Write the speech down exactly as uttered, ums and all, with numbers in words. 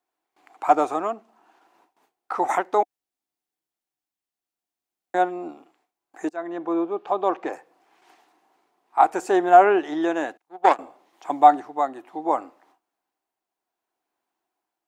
받아서는 그 활동 회장님보다도 더 넓게 아트 세미나를 일 년에 두 번, 전반기, 후반기 두 번